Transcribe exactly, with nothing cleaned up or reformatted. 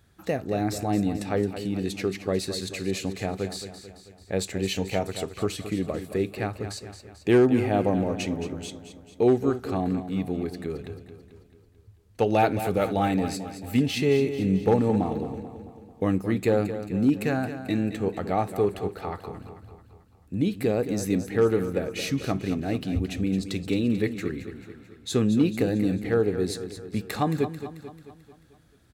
That last line, the entire key to this church crisis is traditional Catholics, as traditional Catholics are persecuted by fake Catholics. There we have our marching orders. Overcome evil with good. The Latin for that line is vince in bono malo, or in Greek, nika en to agatho to kakon. Nika is the imperative of that shoe company Nike, which means to gain victory. So nika in the imperative is become victorious.